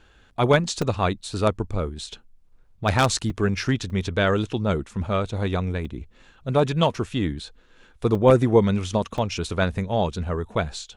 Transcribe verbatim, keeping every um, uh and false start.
I went to the Heights as I proposed. My housekeeper entreated me to bear a little note from her to her young lady, and I did not refuse, for the worthy woman was not conscious of anything odd in her request.